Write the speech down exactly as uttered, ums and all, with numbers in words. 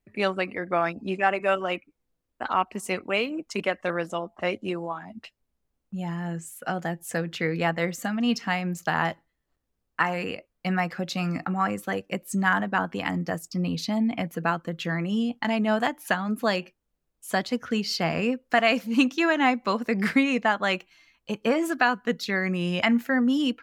it feels like you're going, you got to go like the opposite way to get the result that you want. Yes. Oh, that's so true. Yeah. There's so many times that I, in my coaching, I'm always like, it's not about the end destination. It's about the journey. And I know that sounds like such a cliche, but I think you and I both agree that like it is about the journey. And for me